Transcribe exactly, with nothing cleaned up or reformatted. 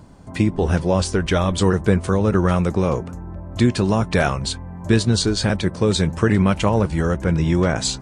People have lost their jobs or have been furloughed around the globe. Due to lockdowns, businesses had to close in pretty much all of Europe and the U S